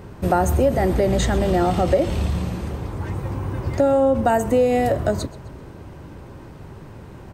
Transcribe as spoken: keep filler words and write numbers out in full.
বাস দিয়ে দেন প্লেনের সামনে নেওয়া হবে। তো বাস দিয়ে